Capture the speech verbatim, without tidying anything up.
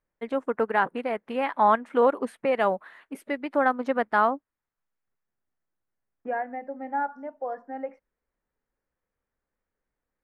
जो फोटोग्राफी रहती है ऑन फ्लोर उस पे रहो। इस पे भी थोड़ा मुझे बताओ। यार मैं तुम्हें ना अपने पर्सनल